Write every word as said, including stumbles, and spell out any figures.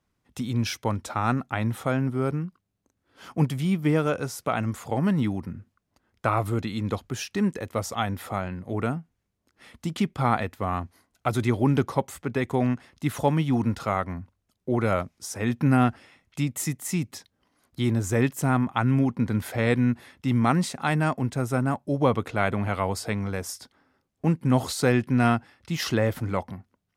die Ihnen spontan einfallen würden? Und wie wäre es bei einem frommen Juden? Da würde Ihnen doch bestimmt etwas einfallen, oder? Die Kippa etwa, also die runde Kopfbedeckung, die fromme Juden tragen. Oder seltener die Tzitzit, jene seltsam anmutenden Fäden, die manch einer unter seiner Oberbekleidung heraushängen lässt. Und noch seltener die Schläfenlocken.